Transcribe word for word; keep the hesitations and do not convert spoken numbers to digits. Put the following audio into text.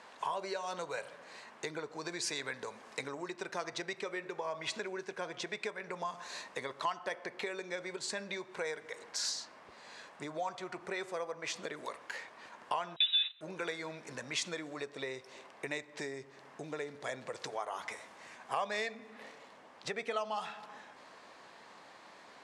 ஆவியானவர் எங்களுக்கு உதவி செய்ய வேண்டும். எங்கள் ஊழியத்திற்காக ஜெபிக்க வேண்டுமா, மிஷனரி ஊழியத்திற்காக ஜெபிக்க வேண்டுமா, எங்கள் கான்டாக்டை கேளுங்க. we will send you prayer guides. we want you to pray for our missionary work. ஆண்டவர் உங்களையும் இந்த மிஷனரி ஊழியத்திலே இணைத்து உங்களையும் பயன்படுத்துவாராக. ஆமென். ஜெபிக்கலாமா?